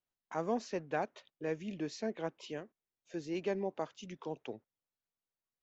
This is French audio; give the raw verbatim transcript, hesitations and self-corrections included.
Avant cette date, la ville de Saint-Gratien faisait également partie du canton.